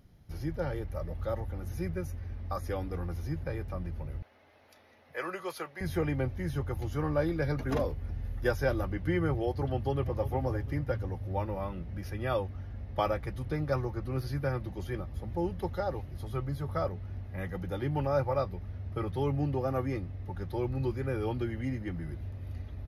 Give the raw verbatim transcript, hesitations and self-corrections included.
necesitas, ahí están. Los carros que necesites, hacia donde los necesites, ahí están disponibles. El único servicio alimenticio que funciona en la isla es el privado, ya sean las MIPYMES u otro montón de plataformas distintas que los cubanos han diseñado para que tú tengas lo que tú necesitas en tu cocina. Son productos caros y son servicios caros. En el capitalismo nada es barato, pero todo el mundo gana bien, porque todo el mundo tiene de dónde vivir y bien vivir.